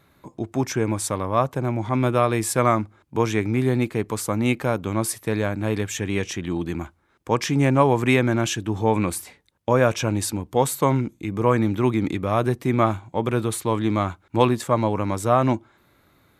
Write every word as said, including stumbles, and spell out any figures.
upućujemo salavate na Muhammeda alejhi selam, Božjeg miljenika i poslanika, donositelja najljepše riječi ljudima. Počinje novo vrijeme naše duhovnosti. Ojačani smo postom i brojnim drugim ibadetima, obredoslovljima, molitvama u Ramazanu,